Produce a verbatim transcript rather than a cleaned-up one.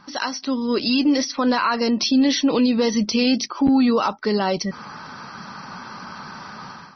des Asteroiden ist von der argentinischen Universität Cuyo abgeleitet.